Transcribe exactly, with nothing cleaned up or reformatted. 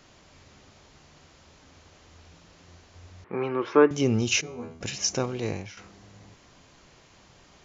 минус один ничего не представляешь.